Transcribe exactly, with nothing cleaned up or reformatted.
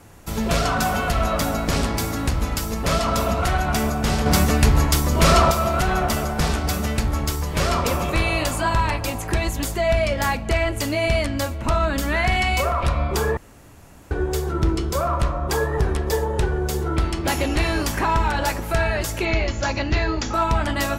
Like a newborn, I never